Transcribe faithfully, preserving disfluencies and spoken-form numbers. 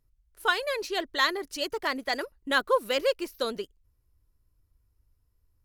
Financial planner చేతకానితనం నాకు వెర్రెక్కిస్తోంది.